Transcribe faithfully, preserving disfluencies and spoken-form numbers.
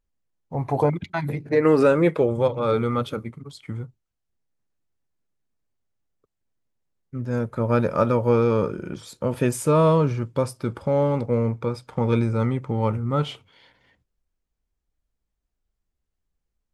On pourrait même inviter nos amis pour voir euh, le match avec nous, si tu veux. D'accord, allez. Alors, euh, on fait ça. Je passe te prendre. On passe prendre les amis pour voir le match.